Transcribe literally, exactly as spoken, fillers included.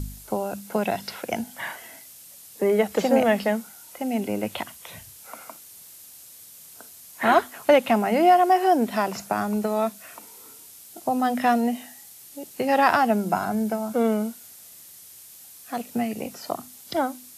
på, på rött skinn. Det är jättefint min, verkligen. Till min lilla katt. Ja, och det kan man ju göra med hundhalsband. Och, och man kan göra armband och mm. allt möjligt så. Ja.